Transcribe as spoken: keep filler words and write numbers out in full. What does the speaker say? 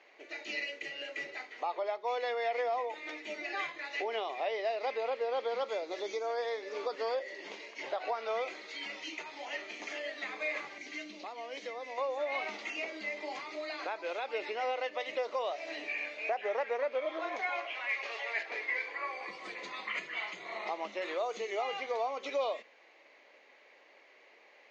Bajo la cola y voy arriba, vamos. Uno, ahí, dale, rápido, rápido, rápido, rápido. No te quiero ver, en contra, ¿eh? Estás jugando, ¿eh? Vamos, bicho, vamos, vamos, vamos. Rápido, rápido, si no agarra el palito de escoba. Rápido, rápido, rápido, rápido. Vamos, Cheli, vamos, Cheli, vamos, chicos, vamos, chicos.